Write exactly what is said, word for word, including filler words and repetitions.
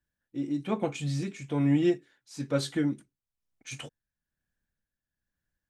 Et et toi, quand tu disais que tu t'ennuyais, c'est parce que tu trou